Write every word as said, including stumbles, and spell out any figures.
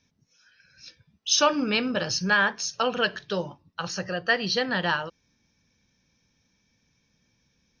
Són membres nats el rector, el secretari general